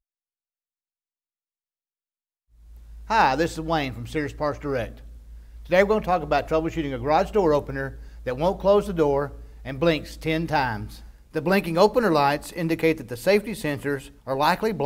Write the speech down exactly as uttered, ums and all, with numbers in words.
Hi, this is Wayne from Sears Parts Direct. Today we're going to talk about troubleshooting a garage door opener that won't close the door and blinks ten times. The blinking opener lights indicate that the safety sensors are likely blocked.